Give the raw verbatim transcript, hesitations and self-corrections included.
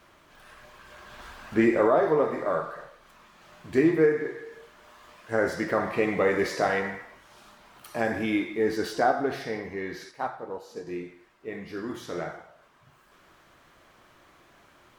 The arrival of the ark. David has become king by this time, and he is establishing his capital city in Jerusalem.